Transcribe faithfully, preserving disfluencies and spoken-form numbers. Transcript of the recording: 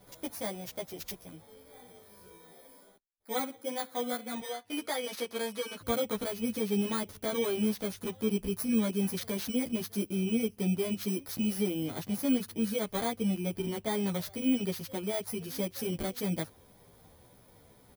Специальные статистики. Клавикина Халвардан-Була. Летальность врожденных пороков развития занимает второе место в структуре причин младенческой смертности и имеет тенденции к снижению. Оснащенность УЗИ аппаратами для перинатального скрининга составляет шестьдесят семь процентов.